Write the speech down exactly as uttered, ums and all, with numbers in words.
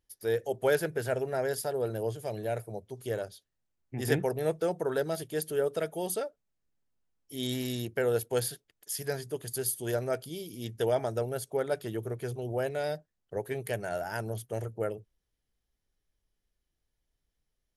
Este, o puedes empezar de una vez a lo del negocio familiar, como tú quieras. Dice, Ujú. por mí no tengo problema si quieres estudiar otra cosa, y, pero después sí necesito que estés estudiando aquí y te voy a mandar a una escuela que yo creo que es muy buena, creo que en Canadá, no, no recuerdo.